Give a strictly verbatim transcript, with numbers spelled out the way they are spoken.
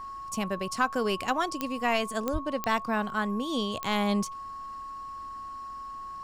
Tampa Bay Taco Week, I want to give you guys a little bit of background on me and